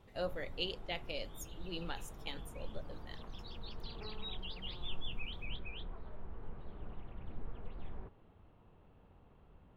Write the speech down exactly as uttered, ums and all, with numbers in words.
Over eight decades, we must cancel the event.